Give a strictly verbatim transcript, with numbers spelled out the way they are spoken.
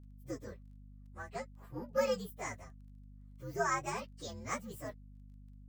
दोतोर म्हाका खूब बरें दिसता आतां. तुजो आदार केन्नाच विसर